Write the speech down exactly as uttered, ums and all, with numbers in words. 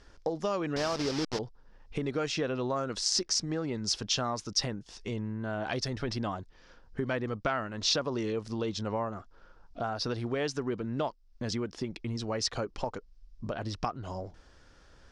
Although in reality a Liberal, he negotiated a loan of six millions for Charles the Tenth in uh, eighteen twenty-nine, who made him a baron and chevalier of the Legion of Honour, uh, so that he wears the ribbon not, as you would think, in his waistcoat pocket, but at his buttonhole.